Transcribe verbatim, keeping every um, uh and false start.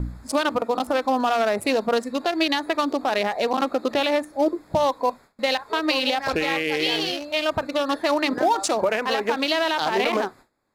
Bueno, porque uno se ve como mal agradecido, pero si tú terminaste con tu pareja, es bueno que tú te alejes un poco de la familia, porque sí. Aquí en lo particular no se unen mucho por ejemplo, a la yo, familia de la pareja. No me,